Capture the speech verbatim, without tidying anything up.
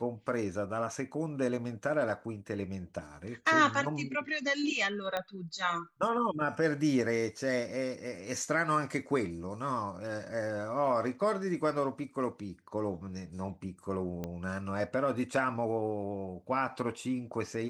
compresa dalla seconda elementare alla quinta elementare, che Ah, parti non... proprio da lì allora tu già. No, no, ma per dire, cioè, è, è- è strano anche quello, no? Eh, eh, ho ricordi di quando ero piccolo piccolo, ne- non piccolo un anno, eh, però diciamo quattro, cinque, sei